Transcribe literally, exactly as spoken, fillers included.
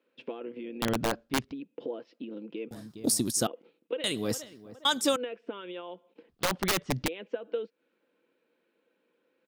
spot review in there with that fifty plus Elam game. We'll see what's up. But anyways, but anyways until next time, y'all, don't forget to dance out those